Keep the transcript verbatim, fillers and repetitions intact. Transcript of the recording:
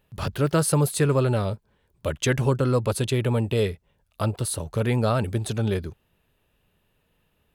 భద్రతా సమస్యల వలన బడ్జెట్ హోటల్లో బస చేయటమంటే అంత సౌకర్యంగా అనిపించడం లేదు.